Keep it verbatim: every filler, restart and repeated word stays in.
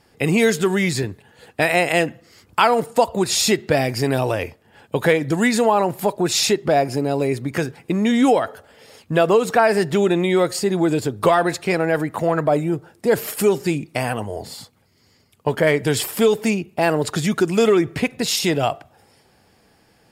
And here's the reason. And, and I don't fuck with shitbags in L A. Okay? The reason why I don't fuck with shitbags in L A is because in New York, now those guys that do it in New York City where there's a garbage can on every corner by you, they're filthy animals. Okay? There's filthy animals because you could literally pick the shit up